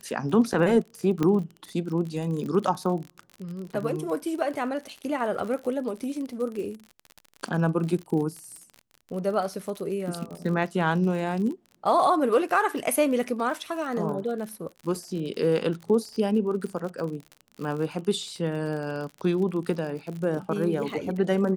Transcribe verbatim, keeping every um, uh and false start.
في عندهم ثبات، في برود في برود يعني برود اعصاب. مم. طب وانت ما قلتيش بقى، انت عماله تحكي لي على الابراج كلها، ما قلتيش انت برج ايه؟ انا برج القوس. وده بقى صفاته ايه يا سمعتي عنه يعني؟ اه اه ما انا بقول لك اعرف الاسامي لكن ما اعرفش حاجه عن اه الموضوع نفسه بقى. بصي آه، القوس يعني برج فراك قوي، ما بيحبش آه، قيود وكده، يحب دي حرية دي وبيحب حقيقه. دايما